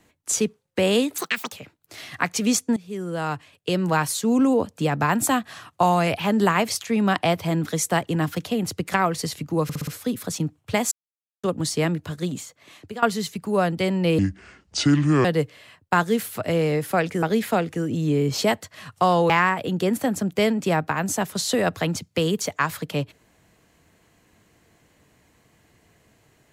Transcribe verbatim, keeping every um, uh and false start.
tilbage til Afrika. Aktivisten hedder Mwa-Zulu Diabanza, og han livestreamer, at han vrister en afrikansk begravelsesfigur for fri fra sin plads i et stort museum i Paris. Begravelsesfiguren, den øh, tilhørte Bari-folket, Bari-folket i øh, Chad, og er en genstand, som den Diabanza forsøger at bringe tilbage til Afrika.